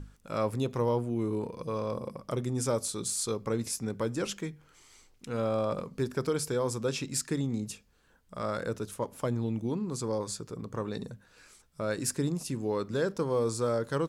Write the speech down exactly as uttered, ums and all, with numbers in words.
внеправовую организацию с правительственной поддержкой, перед которой стояла задача искоренить этот Фалун Гун, называлось это направление, искоренить его. Для этого за короткий